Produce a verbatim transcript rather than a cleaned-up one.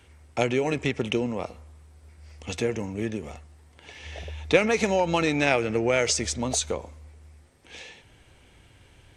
are the only people doing well, because they're doing really well. They're making more money now than they were six months ago.